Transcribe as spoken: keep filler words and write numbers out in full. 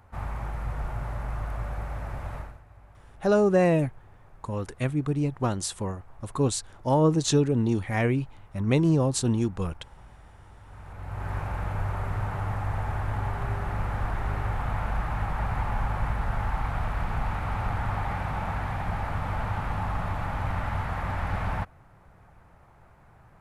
"Hello there!" called everybody at once, for, of course, all the children knew Harry, and many also knew Bert.